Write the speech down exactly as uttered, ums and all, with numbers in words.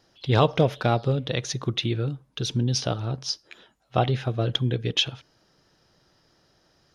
Die Hauptaufgabe der Exekutive, des Ministerrats, war die Verwaltung der Wirtschaft.